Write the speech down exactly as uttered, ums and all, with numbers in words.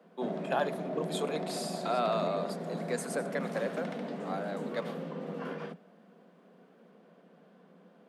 مش عارف البروفيسور اكس. اه الجاسوسات كانوا ثلاثة وجابهم